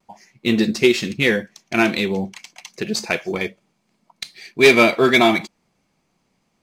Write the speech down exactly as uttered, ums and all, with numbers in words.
indentation here, and I'm able to just type away. We have an ergonomic